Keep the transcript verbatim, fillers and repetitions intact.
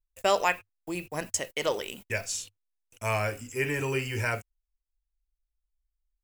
it felt like we went to Italy. Yes. Uh, in Italy, you have